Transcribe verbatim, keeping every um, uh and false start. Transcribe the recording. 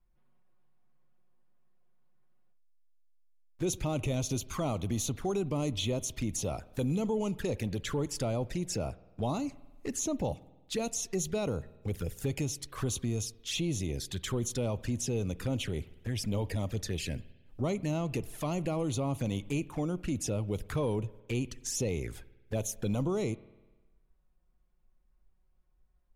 This podcast is proud to be supported by Jets Pizza, the number one pick in Detroit-style pizza. Why? It's simple. Jets is better. With the thickest, crispiest, cheesiest Detroit-style pizza in the country, there's no competition. Right now, get five dollars off any eight-corner pizza with code eight save. That's the number eight.